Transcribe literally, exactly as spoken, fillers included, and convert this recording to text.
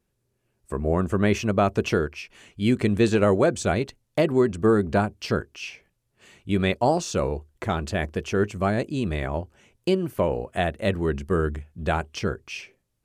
For more information about the church, you can visit our website, edwardsburg dot church. You may also contact the church via email, info at edwardsburg dot church.